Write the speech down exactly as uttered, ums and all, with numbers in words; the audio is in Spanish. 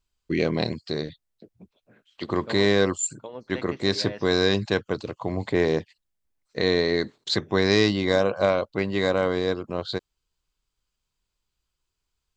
Obviamente. Yo creo ¿Cómo, que, al f- cómo yo cree creo que que se se eso? puede interpretar como que eh, se puede llegar a, pueden llegar a ver, no sé,